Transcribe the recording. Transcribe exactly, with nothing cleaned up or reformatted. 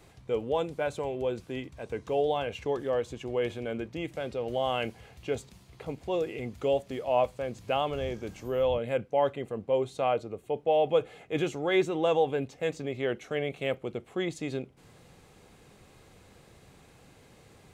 The one best one was the at the goal line, a short yard situation, and the defensive line just completely engulfed the offense, dominated the drill, and had barking from both sides of the football. But it just raised the level of intensity here at training camp with the preseason